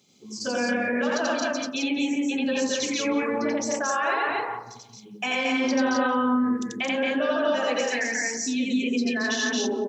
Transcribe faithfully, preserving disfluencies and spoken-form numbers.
So not only in this industrial textile, and um, and a lot of that experience is international.